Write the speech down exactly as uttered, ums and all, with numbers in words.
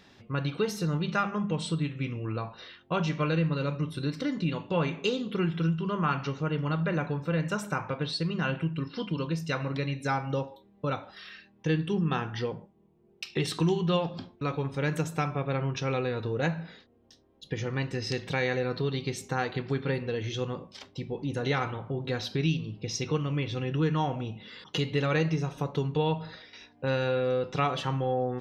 Ma di queste novità non posso dirvi nulla. Oggi parleremo dell'Abruzzo e del Trentino, poi entro il trentuno maggio faremo una bella conferenza stampa per seminare tutto il futuro che stiamo organizzando. Ora, trentuno maggio, escludo la conferenza stampa per annunciare l'allenatore, specialmente se tra gli allenatori che, sta, che vuoi prendere ci sono tipo Italiano o Gasperini, che secondo me sono i due nomi che De Laurentiis ha fatto un po' eh, tra, diciamo,